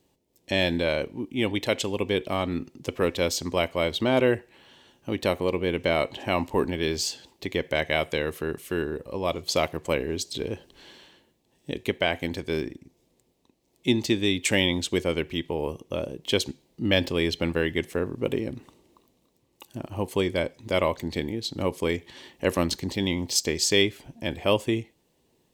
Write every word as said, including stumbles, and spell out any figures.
And, uh, you know, we touch a little bit on the protests and Black Lives Matter. We talk a little bit about how important it is to get back out there for, for a lot of soccer players to you know, get back into the into the trainings with other people. Uh, just mentally has been very good for everybody, and uh, hopefully that, that all continues, and hopefully everyone's continuing to stay safe and healthy.